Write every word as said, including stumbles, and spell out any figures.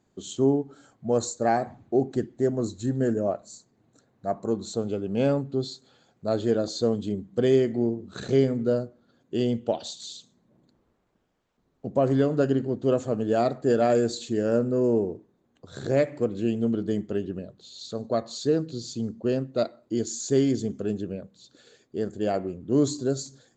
do Sul, mostrar o que temos de melhores na produção de alimentos, na geração de emprego, renda e impostos. O pavilhão da agricultura familiar terá este ano recorde em número de empreendimentos. São quatrocentos e cinquenta e seis empreendimentos, entre agroindústrias